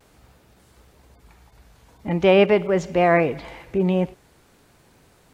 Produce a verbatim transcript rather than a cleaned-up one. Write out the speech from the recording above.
And David was buried beneath